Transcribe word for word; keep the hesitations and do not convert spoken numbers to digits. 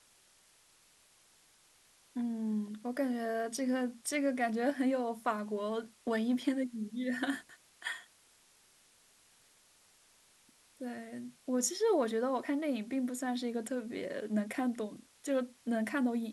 嗯，我感觉这个这个感觉很有法国文艺片的隐喻啊。对，我其实我觉得我看电影并不算是一个特别能看懂，就能看懂影